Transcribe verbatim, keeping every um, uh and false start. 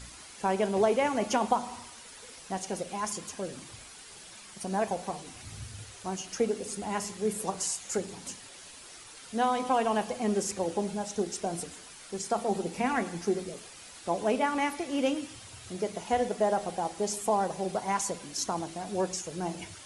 Try to get them to lay down, they jump up. That's because the acid's hurting. It's a medical problem. Why don't you treat it with some acid reflux treatment? No, you probably don't have to endoscope them. That's too expensive. There's stuff over the counter you can treat it with. Don't lay down after eating, and get the head of the bed up about this far to hold the acid in the stomach. That works for me.